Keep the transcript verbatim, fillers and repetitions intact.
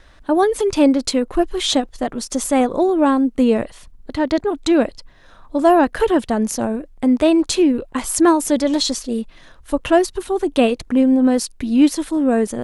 I once intended to equip a ship that was to sail all around the earth, but I did not do it, although I could have done so, and then, too, I smell so deliciously, for close before the gate bloom the most beautiful roses.